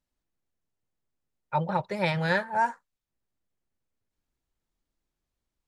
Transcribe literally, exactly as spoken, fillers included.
Ông có học tiếng Hàn mà đó.